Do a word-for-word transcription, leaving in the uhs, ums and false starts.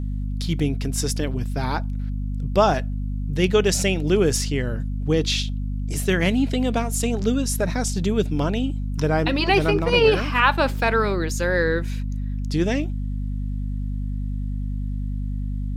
keeping consistent with that. But they go to Saint Louis here, which, is there anything about Saint Louis that has to do with money that I'm I mean, I think they have a Federal Reserve. Do they?